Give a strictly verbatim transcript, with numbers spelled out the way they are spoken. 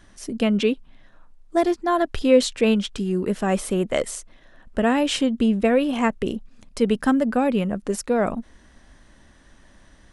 said Genji. "Let it not appear strange to you if I say this, but I should be very happy to become the guardian of this girl."